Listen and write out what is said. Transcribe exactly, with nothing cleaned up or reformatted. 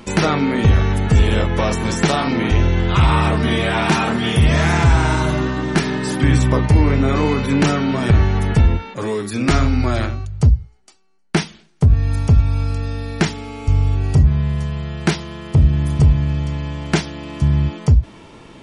И опасность там, и армия, армия. Спи спокойно, родина моя, родина моя.